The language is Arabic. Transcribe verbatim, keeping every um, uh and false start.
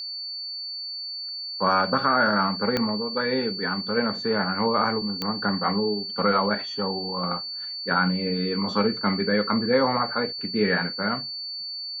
فدخل عن طريق الموضوع ده ايه، عن طريق نفسية. يعني هو اهله من زمان كانوا بيعملوه بطريقة وحشة، ويعني المصاريف كان بيضايقه كان بيضايقهم في حاجات كتير، يعني فاهم.